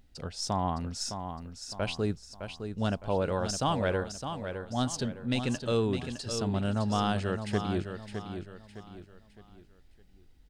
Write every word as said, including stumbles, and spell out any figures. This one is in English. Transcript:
or songs, songs, especially, especially when a poet or a songwriter, a songwriter wants to make an ode to someone, an homage or a tribute.